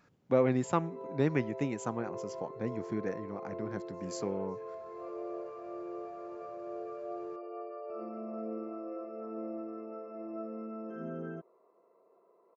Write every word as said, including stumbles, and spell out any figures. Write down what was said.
But when it's some, then when you think it's someone else's fault, then you feel that, you know, I don't have to be so.